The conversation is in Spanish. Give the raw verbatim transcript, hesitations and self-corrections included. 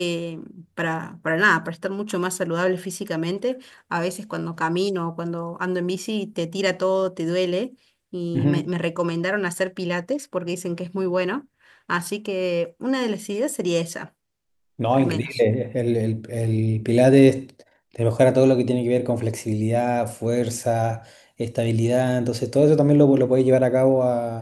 eh, para, para nada, para estar mucho más saludable físicamente. A veces cuando camino o cuando ando en bici te tira todo, te duele y me, Ujú. me recomendaron hacer pilates porque dicen que es muy bueno. Así que una de las ideas sería esa, No, al menos. increíble. El, el, el Pilates te mejora todo lo que tiene que ver con flexibilidad, fuerza, estabilidad. Entonces, todo eso también lo, lo puedes llevar a cabo